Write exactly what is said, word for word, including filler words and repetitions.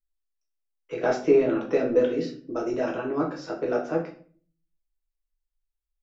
Hegaztien artean, berriz, badira arranoak, zapelatzak...